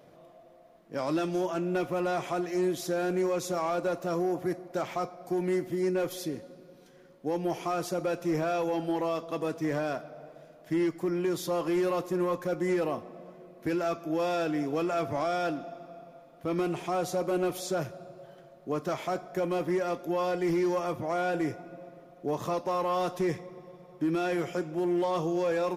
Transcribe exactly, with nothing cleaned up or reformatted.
اعلموا أن فلاح الإنسان وسعادته في التحكم في نفسه ومحاسبتها ومراقبتها في كل صغيرة وكبيرة في الأقوال والأفعال. فمن حاسب نفسه وتحكم في أقواله وأفعاله وخطراته بما يحب الله ويرضى